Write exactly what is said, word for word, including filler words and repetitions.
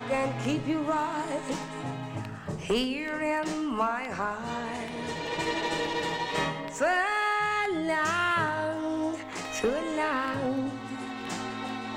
can keep you right here in my heart for long, too long.